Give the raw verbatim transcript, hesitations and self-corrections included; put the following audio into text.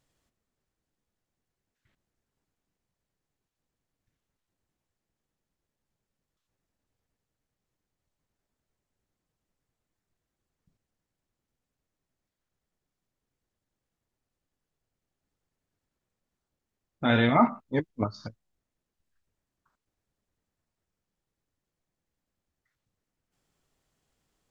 अरे वाह, ये तो मस्त है।